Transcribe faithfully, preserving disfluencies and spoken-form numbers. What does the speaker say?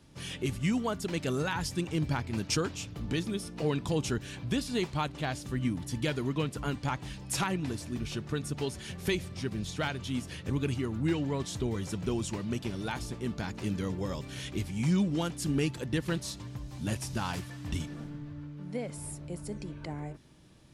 If you want to make a lasting impact in the church, business, or in culture, this is a podcast for you. Together, we're going to unpack timeless leadership principles, faith-driven strategies, and we're going to hear real-world stories of those who are making a lasting impact in their world. If you want to make a difference, let's dive deep. This is The Deep Dive.